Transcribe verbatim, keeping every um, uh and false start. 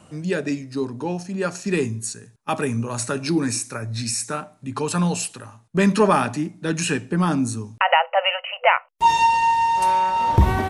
in via dei Giorgofili a Firenze, aprendo la stagione stragista di Cosa Nostra. Bentrovati da Giuseppe Manzo. Ad alta velocità.